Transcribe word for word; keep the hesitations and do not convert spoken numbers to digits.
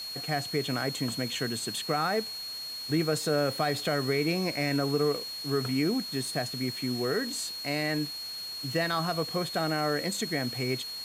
podcast page on iTunes, make sure to subscribe. Leave us a five-star rating and a little review. Just has to be a few words. And then I'll have a post on our Instagram page